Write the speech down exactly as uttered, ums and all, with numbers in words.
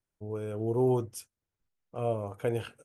وورود. اه كان يخ...